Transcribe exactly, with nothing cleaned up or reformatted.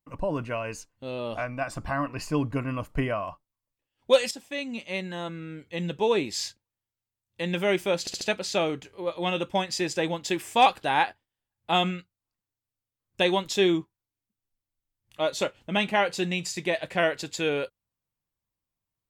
apologise, uh. and that's apparently still good enough P R. Well, it's a thing in um in The Boys. In the very first episode, one of the points is they want to fuck that. Um, they want to. Uh, sorry, the main character needs to get a character to